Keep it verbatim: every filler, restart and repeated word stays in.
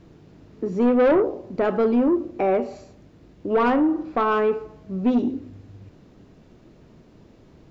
zero W S one five V.